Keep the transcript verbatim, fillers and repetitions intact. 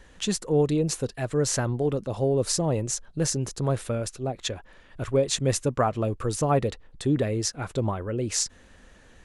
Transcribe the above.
largest audience that ever assembled at the Hall of Science listened to my first lecture, at which Mister Bradlow presided, two days after my release.